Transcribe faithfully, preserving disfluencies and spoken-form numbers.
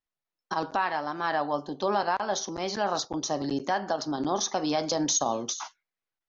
El pare, la mare o el tutor legal assumeix la responsabilitat dels menors que viatgen sols.